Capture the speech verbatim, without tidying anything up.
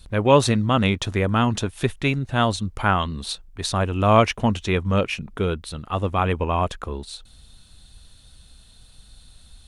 There was in money to the amount of fifteen thousand pounds, beside a large quantity of merchant goods and other valuable articles.